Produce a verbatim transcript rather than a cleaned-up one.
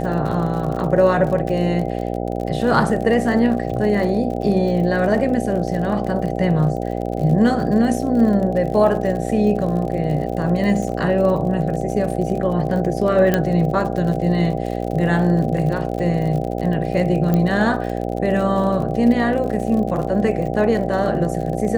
a, a probar, porque yo hace tres años que estoy ahí y la verdad que me solucionó bastantes temas. No, no es un deporte en sí, como que también es algo, un ejercicio físico bastante suave, no tiene impacto, no tiene gran desgaste energético ni nada, pero tiene algo que es importante, que está orientado, los ejercicios